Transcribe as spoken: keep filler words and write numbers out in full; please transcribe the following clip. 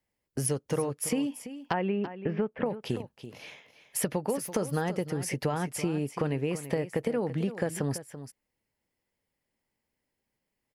Z otroci ali z otroki? Se pogosto znajdete v situaciji, ko ne veste, katera oblika samostojnosti